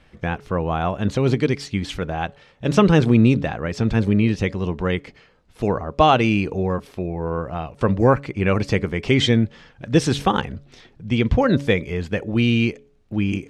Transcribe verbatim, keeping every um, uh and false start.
that for a while. And so it was a good excuse for that. And sometimes we need that, right? Sometimes we need to take a little break for our body or for uh, from work, you know, to take a vacation. This is fine. The important thing is that we we